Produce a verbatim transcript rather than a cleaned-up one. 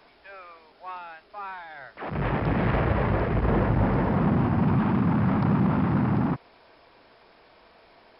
two, one, fire.